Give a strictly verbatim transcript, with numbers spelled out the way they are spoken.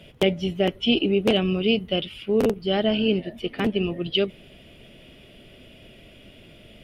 Yagize ati “Ibibera muri Darfur byarahindutse kandi mu buryo bukomeye.